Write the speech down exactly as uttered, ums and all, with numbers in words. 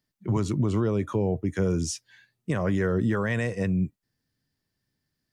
was was really cool because, you know, you're you're in it and